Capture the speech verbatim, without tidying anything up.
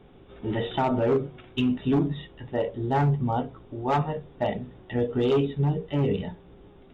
The suburb includes the landmark Wammer Fen recreational area.